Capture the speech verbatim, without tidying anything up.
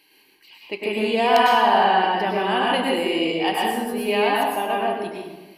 Te quería llamar desde hace unos días para platicar.